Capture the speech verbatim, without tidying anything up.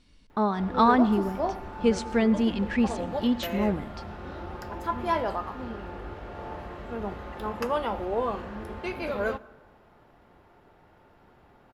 On, on he went, his frenzy increasing each moment. 차 피하려다가. 그래서 그냥 그러냐고. 뛸게 그래.